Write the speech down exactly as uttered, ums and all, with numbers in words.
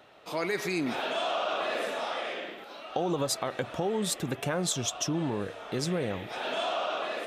All of us are opposed to the cancer's tumor, Israel.